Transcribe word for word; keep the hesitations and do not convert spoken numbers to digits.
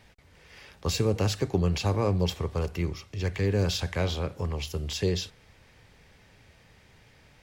La seva tasca començava amb els preparatius, ja que era a sa casa on els dansers